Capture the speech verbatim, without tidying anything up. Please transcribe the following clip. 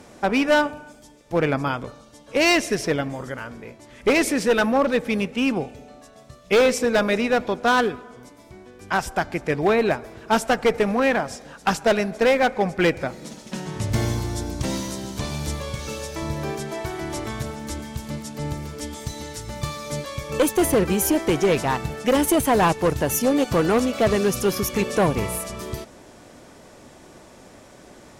la vida por el amado. Ese es el amor grande. Ese es el amor definitivo. Esa es la medida total. Hasta que te duela, hasta que te mueras, hasta la entrega completa. Este servicio te llega gracias a la aportación económica de nuestros suscriptores.